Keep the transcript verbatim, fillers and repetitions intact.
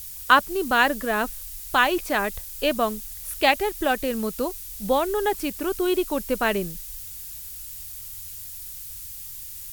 আপনি bar graph, pie chart এবং scatter প্লটের মতো বর্ণনা চিত্র তৈরি করতে পারেন।